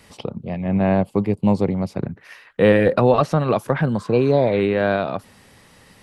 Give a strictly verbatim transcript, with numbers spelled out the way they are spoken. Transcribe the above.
اصلا يعني انا في وجهة نظري مثلا، آه، هو اصلا الافراح المصريه هي